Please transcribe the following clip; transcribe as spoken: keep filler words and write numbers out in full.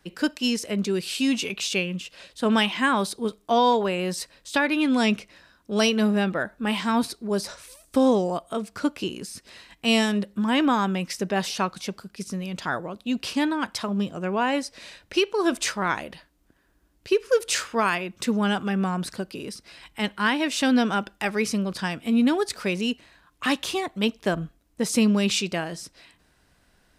cookies and do a huge exchange. So my house was always, starting in like late November, my house was full of cookies. And my mom makes the best chocolate chip cookies in the entire world. You cannot tell me otherwise. People have tried. People have tried to one-up my mom's cookies. And I have shown them up every single time. And you know what's crazy? I can't make them the same way she does.